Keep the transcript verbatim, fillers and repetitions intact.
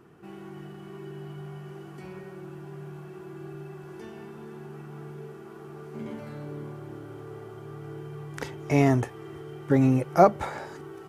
And bringing it up